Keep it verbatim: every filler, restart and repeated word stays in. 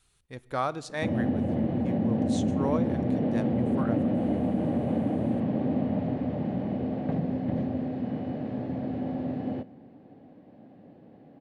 If God is angry with you, he will destroy and condemn you forever.